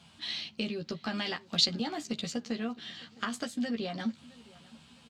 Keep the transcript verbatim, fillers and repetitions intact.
ir YouTube kanale. O šiandieną svečiuose turiu Astą Sidabrienę.